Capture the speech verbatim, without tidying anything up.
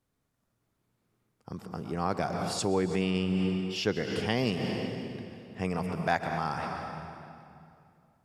I'm, you know, I got soybean, sugar cane hanging off the back of my